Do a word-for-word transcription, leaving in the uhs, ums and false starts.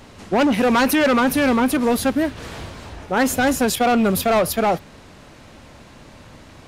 One, hit him on two, hit him on two, hit him on two, below up here. Nice, nice, nice, spread out on them, spread out, spread out.